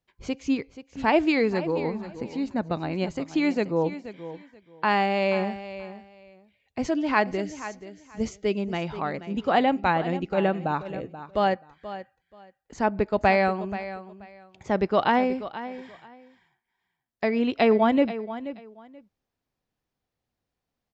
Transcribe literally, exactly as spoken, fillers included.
six years, five years ago, six years na ba ngayon? Yeah, six years ago, I I suddenly had this this thing in my heart. Hindi ko alam paano, hindi ko alam bakit. But sabi ko parang sabi ko I I really I wanna